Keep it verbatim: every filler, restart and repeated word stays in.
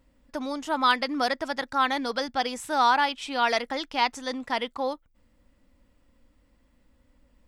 மூன்றாம் ஆண்டின் மருத்துவத்திற்கான நொபல் பரிசு ஆராய்ச்சியாளர்கள் கேட்டலின் கரிக்கோ